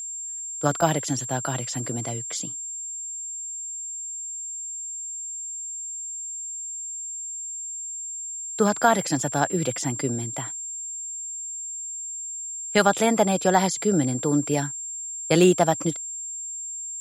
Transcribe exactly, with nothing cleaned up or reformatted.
tuhatkahdeksansataakahdeksankymmentäyksi. tuhatkahdeksansataayhdeksänkymmentä. He ovat lentäneet jo lähes kymmenen tuntia ja liitävät nyt